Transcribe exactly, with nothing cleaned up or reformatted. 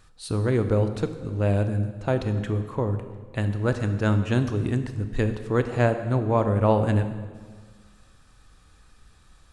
So Reubel took the lad and tied him to a cord, and let him down gently into the pit, for it had no water at all in it.